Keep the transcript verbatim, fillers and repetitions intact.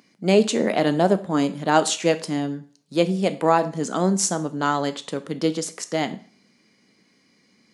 Nature, at another point, had outstripped him, yet he had broadened his own sum of knowledge to a prodigious extent.